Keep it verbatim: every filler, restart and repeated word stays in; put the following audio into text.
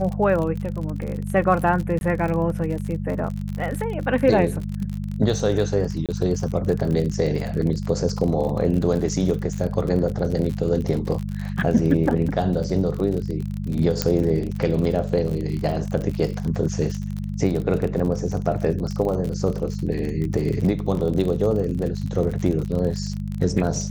un juego, ¿viste? Como que ser cortante, ser cargoso y así, pero eh, sí, prefiero Sí. eso. Yo soy, yo soy así, yo soy esa parte también seria. De mi esposa es como el duendecillo que está corriendo atrás de mí todo el tiempo, así brincando, haciendo ruidos, y, y yo soy del que lo mira feo y de ya, estate quieto. Entonces, sí, yo creo que tenemos esa parte, es más como de nosotros, de, de, digo, bueno, digo yo, de, de los introvertidos, ¿no? Es, es más